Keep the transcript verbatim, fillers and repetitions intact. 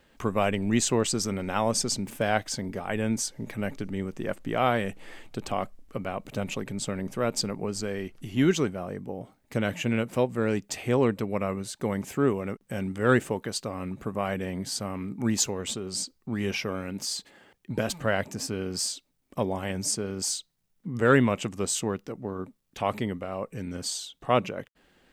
providing resources and analysis and facts and guidance, and connected me with the F B I to talk about potentially concerning threats. And it was a hugely valuable connection, and it felt very tailored to what I was going through, and, and very focused on providing some resources, reassurance, best practices, alliances, very much of the sort that we're talking about in this project.